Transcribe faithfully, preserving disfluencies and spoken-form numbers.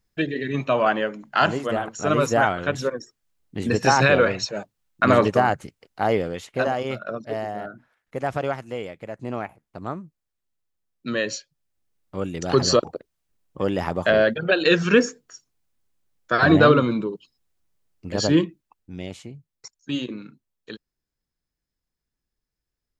في جاجارين طبعا يا ابني، ماليش عارفه انا، دعوه، بس انا ماليش بس ما دعوه يا خدتش باشا. بالي. مش بتاعتي يا الاستسهال باشا. وحش فعلا. انا مش غلطان. بتاعتي. ايوه يا باشا، كده انا ايه؟ غلطتي آه. فعلا. كده فرق واحد ليا، كده اتنين واحد، تمام. ماشي. قول لي بقى يا خد حبيب اخوك. سؤال. قول لي يا حبيب اخوك. آه جبل ايفرست في أنهي دولة تمام. من دول؟ جبل. ماشي. ماشي. الصين،